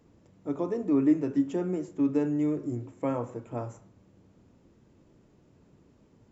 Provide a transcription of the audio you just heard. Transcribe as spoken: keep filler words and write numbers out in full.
according to Lin the teacher made student kneel in front of the class